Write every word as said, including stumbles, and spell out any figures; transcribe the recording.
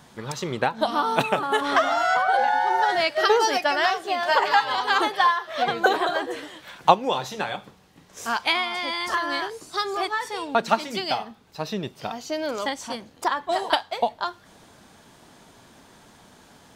가능하십니다. 아 한 번에 끝낼 수 있잖아요. 안무 아시나요? 아, 대충은? 대충. 아, 자신 대충은. 있다. 자신 있다. 자신은 없다. 자신. 자, 어? 어? 아.